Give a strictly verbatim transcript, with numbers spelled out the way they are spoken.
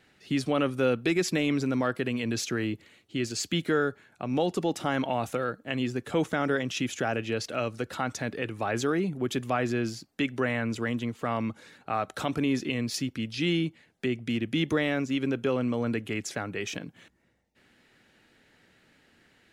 He's one of the biggest names in the marketing industry. He is a speaker, a multiple-time author, and he's the co-founder and chief strategist of The Content Advisory, which advises big brands ranging from uh, companies in C P G, big B two B brands, even the Bill and Melinda Gates Foundation.